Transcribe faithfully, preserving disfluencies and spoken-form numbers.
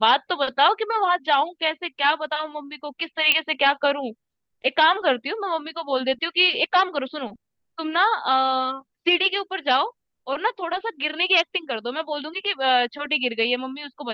बात तो बताओ कि मैं वहां जाऊं कैसे, क्या बताऊं मम्मी को, किस तरीके से क्या करूं। एक काम करती हूँ, मैं मम्मी को बोल देती हूँ कि एक काम करो, सुनो, तुम ना अ, सीढ़ी के ऊपर जाओ और ना थोड़ा सा गिरने की एक्टिंग कर दो। मैं बोल दूंगी कि अ, छोटी गिर गई है, मम्मी उसको